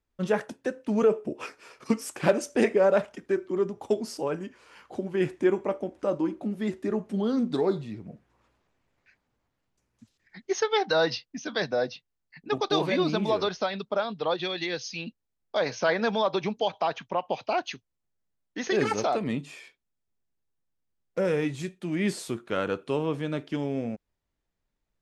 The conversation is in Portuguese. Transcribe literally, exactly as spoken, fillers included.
de arquitetura, pô. Os caras pegaram a arquitetura do console, converteram pra computador e converteram pra um Android, irmão. Isso é verdade, isso é verdade. Não, O quando eu povo é vi os ninja. emuladores saindo para Android, eu olhei assim, ué, saindo emulador de um portátil para portátil? Isso é engraçado. Exatamente. É, e dito isso, cara, eu tô vendo aqui um,